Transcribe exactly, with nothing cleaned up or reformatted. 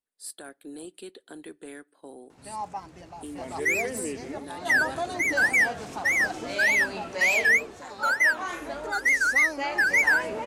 Stark naked under bare poles.